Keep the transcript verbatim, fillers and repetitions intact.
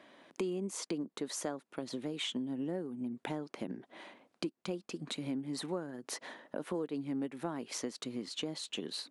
The instinct of self-preservation alone impelled him, dictating to him his words, affording him advice as to his gestures.